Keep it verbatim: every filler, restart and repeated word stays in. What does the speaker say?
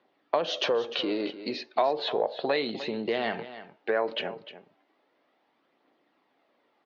Oostkerke is also a place in Dam, Belgium.